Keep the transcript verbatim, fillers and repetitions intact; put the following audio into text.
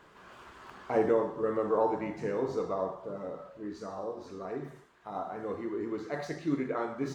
I don't remember all the details about uh, Rizal's life. Uh, I know he, he was executed on this